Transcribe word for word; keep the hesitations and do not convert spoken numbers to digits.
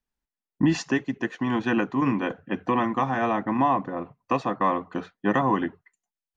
Mis tekitaks minus jälle tunde, et olen kahe jalaga maa peal, tasakaalukas ja rahulik?